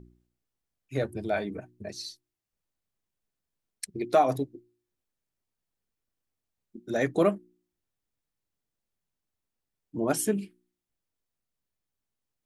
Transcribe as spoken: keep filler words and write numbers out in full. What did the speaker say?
يا ابن اللعيبة ماشي. جبتها على طول. لعيب كرة. ممثل.